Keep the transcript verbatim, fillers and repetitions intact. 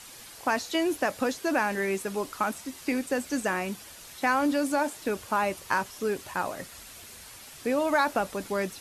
Questions that push the boundaries of what constitutes as design challenges us to apply its absolute power. We will wrap up with words